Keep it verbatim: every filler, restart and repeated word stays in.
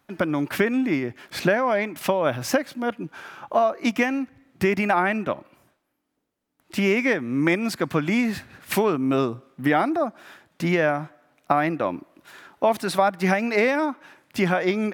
nogle kvindelige slaver ind for at have sex med dem. Og igen, det er din ejendom. De er ikke mennesker på lige fod med vi andre. De er ejendom. Oftest var det, de har ingen ære, de har ingen